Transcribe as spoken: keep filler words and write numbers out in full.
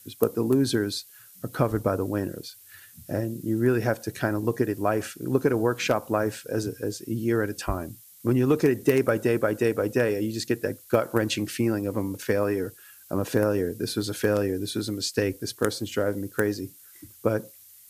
but the losers are covered by the winners. And you really have to kind of look at it life, look at a workshop life as a, as a year at a time. When you look at it day by day by day by day, you just get that gut-wrenching feeling of I'm a failure, I'm a failure, this was a failure, this was a mistake, this person's driving me crazy. But